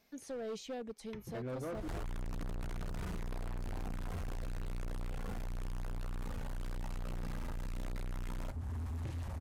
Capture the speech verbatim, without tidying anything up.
Hence the ratio between surface level